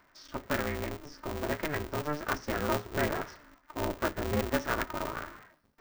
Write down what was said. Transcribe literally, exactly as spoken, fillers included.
supervivientes convergen entonces hacia Las Vegas como pretendientes a la corona.